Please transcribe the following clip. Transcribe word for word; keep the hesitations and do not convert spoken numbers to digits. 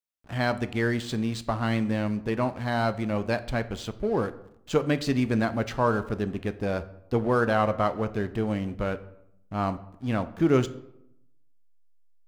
have the Gary Sinise behind them. They don't have, you know, that type of support. So it makes it even that much harder for them to get the, the word out about what they're doing. But, um, you know, kudos